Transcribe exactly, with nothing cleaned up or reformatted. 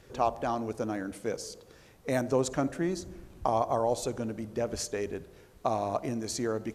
top down with an iron fist. And those countries uh, are also going to be devastated uh, in this era.